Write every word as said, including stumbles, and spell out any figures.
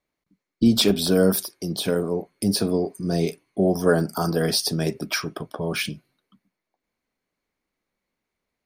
Each observed interval, interval may over- and underestimate the true proportion.